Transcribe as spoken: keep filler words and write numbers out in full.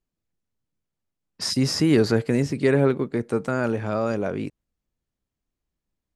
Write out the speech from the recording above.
Sí, sí, o sea, es que ni siquiera es algo que está tan alejado de la vida.